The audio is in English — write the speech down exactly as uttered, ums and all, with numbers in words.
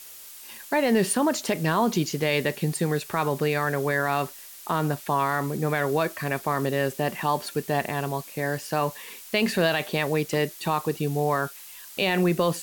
Right. And there's so much technology today that consumers probably aren't aware of on the farm, no matter what kind of farm it is, that helps with that animal care. So thanks for that. I can't wait to talk with you more. And we both